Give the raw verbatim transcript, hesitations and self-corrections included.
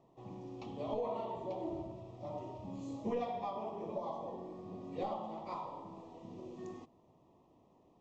The old one is wrong. Okay. Do you have my own before? Yeah,